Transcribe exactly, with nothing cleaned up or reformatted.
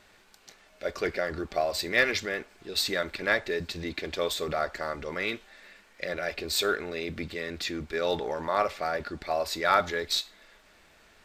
If I click on Group Policy Management, you'll see I'm connected to the contoso dot com domain, and I can certainly begin to build or modify group policy objects